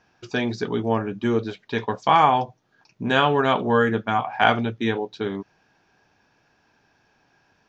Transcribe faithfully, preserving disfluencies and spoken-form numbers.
things that we wanted to do with this particular file, now we're not worried about having to be able to